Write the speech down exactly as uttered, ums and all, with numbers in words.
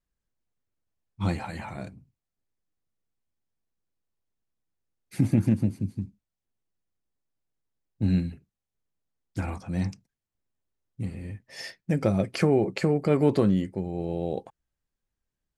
はいはいはい。うん。なるほどね。えー、なんか、教、教科ごとに、こう、